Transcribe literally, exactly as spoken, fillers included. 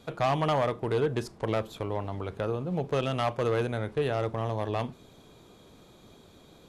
காமனாக வரக்கூடியது disk prolapse சொல்லுவோம் நம்மளுக்கு. அது வந்து முப்பதுல நாற்பது வயதினருக்கு யாருக்குனாலும் வரலாம்.